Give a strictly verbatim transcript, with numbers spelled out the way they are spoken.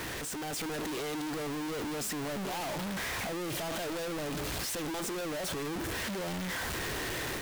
the semester, and at the end you go read it and you'll see like, wow, I really thought that way like six months ago. That's weird. Yeah.